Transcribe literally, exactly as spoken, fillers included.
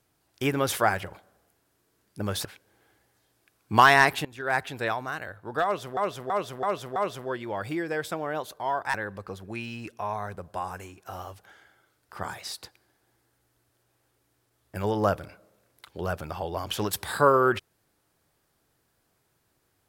Even the most fragile, the most. My actions, your actions, they all matter. Regardless of, regardless of, regardless of, regardless of, regardless of where you are, here, there, somewhere else, are matter because we are the body of Christ. And we'll leaven, we'll leaven the whole lump. So let's purge